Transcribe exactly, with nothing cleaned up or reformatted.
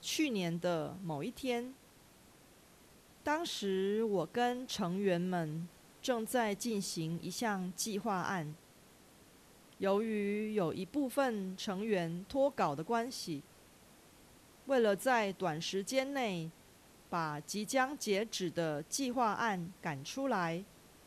去年的某一天，当时我跟成员们正在进行一项计划案。由于有一部分成员脱稿的关系，为了在短时间内把即将截止的计划案赶出来，